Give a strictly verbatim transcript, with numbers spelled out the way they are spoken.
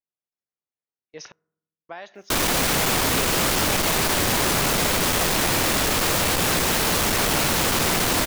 Ist meistens